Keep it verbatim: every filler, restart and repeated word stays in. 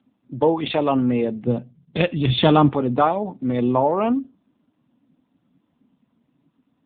bo i källaren med äh, källaren på The Dow med Lauren.